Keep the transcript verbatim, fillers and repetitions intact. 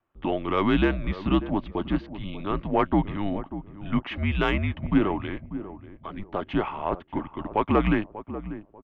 दोंगरावेल्यान निसरत वचपाचे स्किईंगांत वांटो घेवंक लक्ष्मी लायनीत उबे रावले आनी ताचे हात कडकडपाक लागले.